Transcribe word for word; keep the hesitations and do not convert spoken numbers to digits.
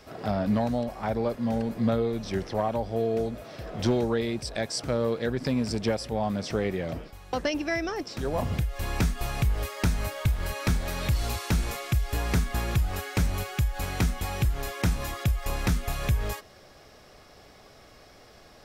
Uh, normal idle up mo modes, your throttle hold, dual rates, expo, everything is adjustable on this radio. Well, thank you very much. You're welcome.